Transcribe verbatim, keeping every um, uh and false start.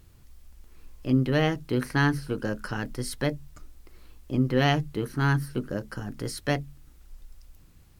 En dwær tullnaasluga kaartespet. En dwær tullnaasluga kaartespet.